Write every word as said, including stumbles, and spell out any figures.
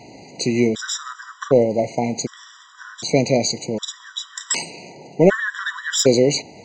to use. I find it's a fantastic tool. Whenever you're cutting with your scissors,